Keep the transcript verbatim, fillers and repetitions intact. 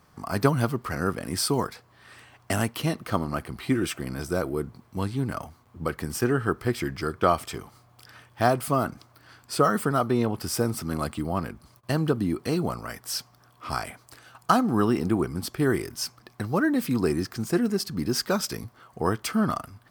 I don't have a printer of any sort. And I can't come on my computer screen as that would, well, you know. But consider her picture jerked off to. Had fun. Sorry for not being able to send something like you wanted. M W A one writes, Hi, I'm really into women's periods, and wondered if you ladies consider this to be disgusting or a turn-on.